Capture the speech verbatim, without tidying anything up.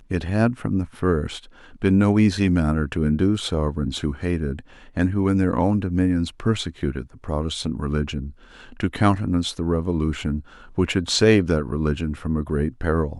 It had from the first been no easy matter to induce sovereigns who hated, and who in their own dominions persecuted the Protestant religion, to countenance the revolution which had saved that religion from a great peril.